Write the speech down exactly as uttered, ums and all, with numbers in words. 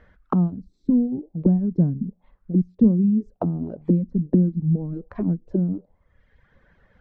Uh, so well done. The stories are there to build moral character,